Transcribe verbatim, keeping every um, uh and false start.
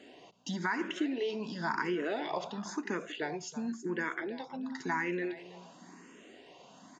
Die Weibchen legen ihre Eier auf den Futterpflanzen oder anderen kleinen